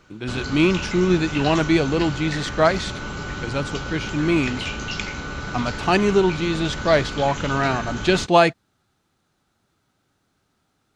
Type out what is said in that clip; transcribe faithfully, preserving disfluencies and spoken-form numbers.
Does it mean truly that you want to be a little Jesus Christ? Because that's what Christian means. I'm a tiny little Jesus Christ walking around. I'm just like